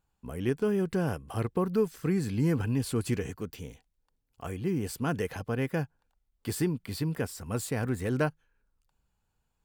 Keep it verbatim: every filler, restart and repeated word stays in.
मैले त एउटा भरपर्दो फ्रिज लिएँ भन्ने सोचिरहेको थिएँ। अहिले यसमा देखा परेका किसिम किसिमका समस्याहरू झेल्दा